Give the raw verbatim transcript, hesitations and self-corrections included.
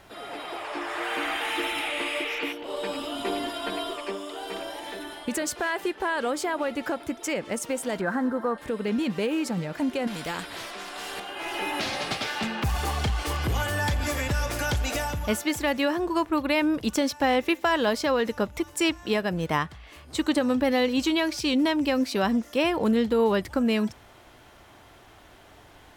이천십팔 피파 러시아 월드컵 특집 에스비에스 라디오 한국어 프로그램이 매일 저녁 함께합니다. 에스비에스 라디오 한국어 프로그램 이천십팔 피파 러시아 월드컵 특집 이어갑니다. 축구 전문 패널 이준영 씨, 윤남경 씨와 함께 오늘도 월드컵 내용